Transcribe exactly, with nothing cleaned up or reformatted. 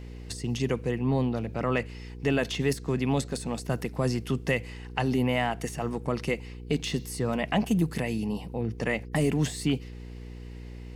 In giro per il mondo le parole dell'arcivescovo di Mosca sono state quasi tutte allineate, salvo qualche eccezione. Anche gli ucraini, oltre ai russi,